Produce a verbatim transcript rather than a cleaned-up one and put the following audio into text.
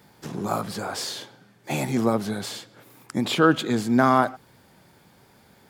loves us. Man, he loves us. And church is not